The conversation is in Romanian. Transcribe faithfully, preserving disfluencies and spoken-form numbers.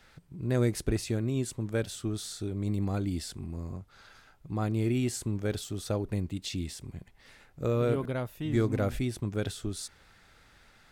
neoexpresionism versus minimalism, manierism versus autenticism, biografism, biografism versus